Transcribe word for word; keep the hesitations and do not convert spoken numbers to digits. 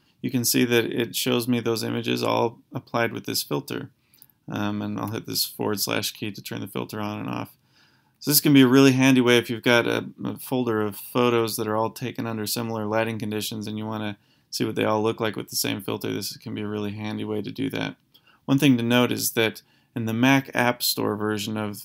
you can see that it shows me those images all applied with this filter. Um, and I'll hit this forward slash key to turn the filter on and off. So this can be a really handy way if you've got a, a folder of photos that are all taken under similar lighting conditions and you want to see what they all look like with the same filter. This can be a really handy way to do that. One thing to note is that in the Mac App Store version of